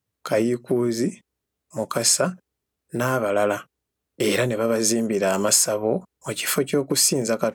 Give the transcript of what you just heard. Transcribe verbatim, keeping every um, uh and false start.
Kayikuuzi, Mukasa n'abalala era ne babazimbira amasabo mu kifo ky'okusinza Katonda.